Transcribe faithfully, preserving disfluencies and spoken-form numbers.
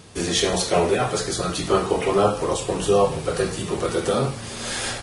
des échéances calendaires parce qu'elles sont un petit peu incontournables pour leurs sponsors, pour patati, pour patata.